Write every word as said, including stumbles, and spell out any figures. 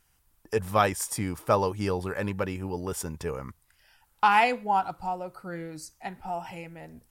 advice to fellow heels or anybody who will listen to him. I want Apollo Crews and Paul Heyman